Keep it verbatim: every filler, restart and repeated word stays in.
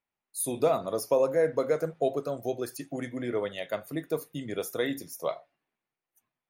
Судан располагает богатым опытом в области урегулирования конфликтов и миростроительства.